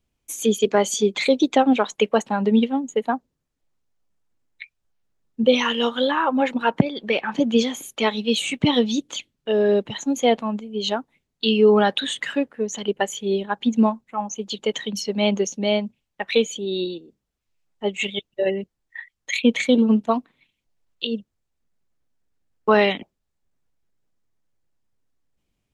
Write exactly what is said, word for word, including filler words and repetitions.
C'est c'est passé très vite, hein. Genre, c'était quoi? C'était en deux mille vingt, c'est ça? Ben alors là, moi je me rappelle, ben en fait déjà c'était arrivé super vite, euh, personne s'y attendait déjà, et on a tous cru que ça allait passer rapidement, genre on s'est dit peut-être une semaine, deux semaines, après c'est ça a duré euh, très très longtemps, et ouais,